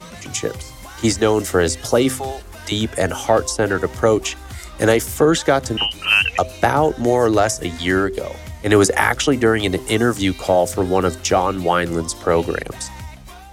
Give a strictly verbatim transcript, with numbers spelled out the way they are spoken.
Championships. He's known for his playful, deep, and heart-centered approach, and I first got to know him about more or less a year ago, and it was actually during an interview call for one of John Wineland's programs.